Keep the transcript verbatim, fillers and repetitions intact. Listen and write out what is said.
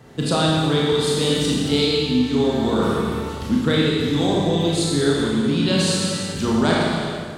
The time we're able to spend today in your word. We pray that your Holy Spirit would lead us, direct